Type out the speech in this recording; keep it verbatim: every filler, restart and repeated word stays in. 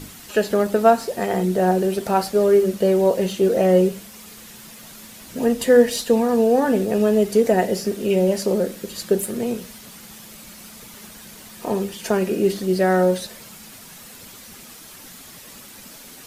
just north of us, and uh, there's a possibility that they will issue a winter storm warning, and when they do that, it's an E A S alert, which is good for me. Oh, I'm just trying to get used to these arrows.